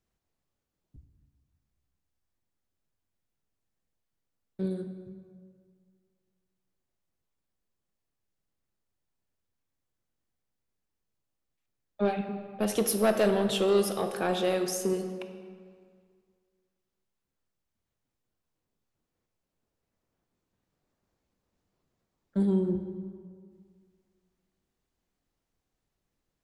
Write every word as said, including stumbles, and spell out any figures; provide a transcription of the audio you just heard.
Mm. Ouais. Parce que tu vois tellement de choses en trajet aussi. Mhm.